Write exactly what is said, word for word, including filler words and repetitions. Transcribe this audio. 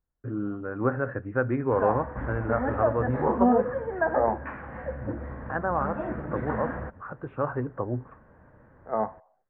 ال- الوحدة الخفيفة بيجري وراها عشان الل- العربة دي فوق الطابور. اه. أنا معرفش الطابور أصلا، محدش شرح لي إيه الطابور. اه.